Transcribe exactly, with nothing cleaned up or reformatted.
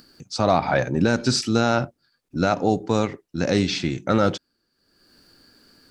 صراحة يعني لا تسلا لا أوبر لا أي شيء. أنا